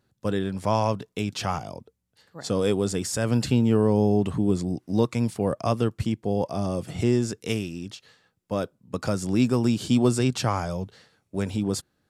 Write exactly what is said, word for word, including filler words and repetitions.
but it involved a child. Correct. So it was a seventeen-year-old who was looking for other people of his age, but because legally he was a child, when he was